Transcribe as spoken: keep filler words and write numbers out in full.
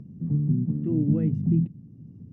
Two-way speak.